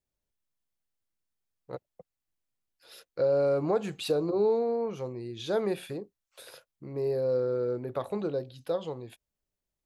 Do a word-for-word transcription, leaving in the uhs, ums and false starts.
Ouais. Euh, moi, du piano, j'en ai jamais fait. Mais, euh, mais par contre, de la guitare, j'en ai fait.